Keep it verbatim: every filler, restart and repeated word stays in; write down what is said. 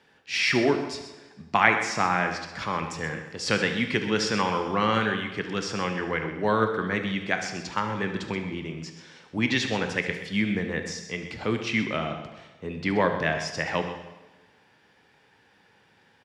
short, bite-sized content so that you could listen on a run, or you could listen on your way to work, or maybe you've got some time in between meetings. We just want to take a few minutes and coach you up and do our best to help